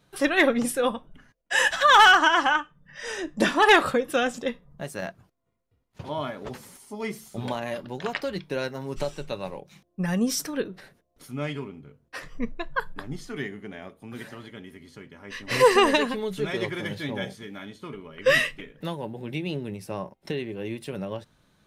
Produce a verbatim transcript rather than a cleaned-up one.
ゼロよ、水を。はははは。黙れよ、こいつマジで。ナイス。おい、遅いっす。お前、僕がトイレ行ってる間も歌ってただろ。何しとる？繋いどるんだよ。何しとるえぐくない？こんだけ長時間離席しといて配信を。繋いでくれた人に対して何しとるはえぐいって。なんか僕リビングにさ、テレビが YouTube 流して